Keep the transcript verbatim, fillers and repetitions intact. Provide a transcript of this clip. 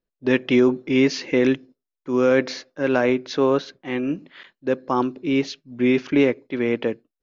The tube is held towards a light source and the pump is briefly activated.